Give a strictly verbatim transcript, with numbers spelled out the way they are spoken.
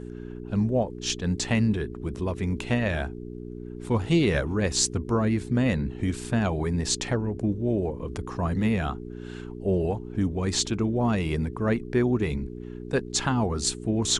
and watched and tended with loving care. For here rest the brave men who fell in this terrible war of the Crimea, or who wasted away in the great building that towers foursquare